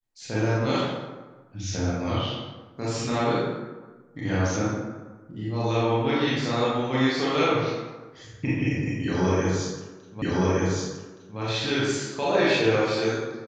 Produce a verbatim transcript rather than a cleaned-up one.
Selamlar. Selamlar. Nasılsın abi? Ya sen? İyi vallahi bomba gibiyim. Sana da bomba gibi sorular var. Yolla gelsin. Yolla gelsin. Başlıyoruz. Kolay bir şeyle başlayalım.